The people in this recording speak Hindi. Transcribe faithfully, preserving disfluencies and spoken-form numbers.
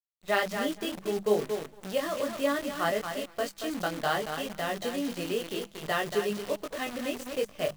राजनीतिक भूगोल। यह उद्यान भारत के पश्चिम बंगाल के दार्जिलिंग जिले के दार्जिलिंग उपखंड में स्थित है।